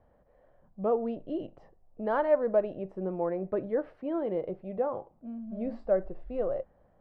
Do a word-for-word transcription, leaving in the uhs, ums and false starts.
But we eat. Not everybody eats in the morning, but you're feeling it if you don't. Mm-hmm. You start to feel it.